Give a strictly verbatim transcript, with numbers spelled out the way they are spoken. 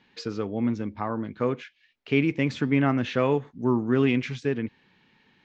as a women's empowerment coach. Katie, thanks for being on the show. We're really interested in